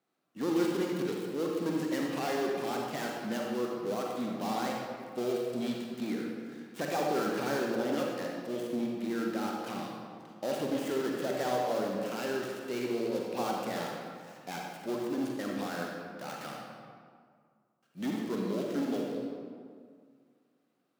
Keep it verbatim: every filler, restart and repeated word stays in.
You're listening to the Sportsman's Empire Podcast Network, brought to you by Full Sneak Gear. Check out their entire lineup at full sneak gear dot com. Also be sure to check out our entire stable of podcasts at sportsmans empire dot com. News from Moultrie Mobile.